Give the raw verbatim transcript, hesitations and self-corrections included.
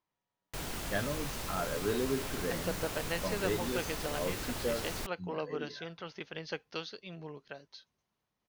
Canals are available to La rent interdependència from demolta various aquests elements outfitters exigeix la in the area. col·laboració entre els diferents actors involucrats.